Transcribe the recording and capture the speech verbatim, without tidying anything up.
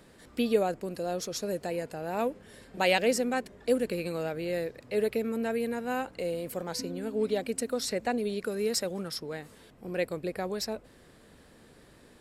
pilo bat punto dauz oso detaiata dau, bai ageizen bat eurek egingo da bie, eurek emon da biena da e, informazioa guk jakitzeko zetan ibiliko die segun osue. Hombre, komplikau eza,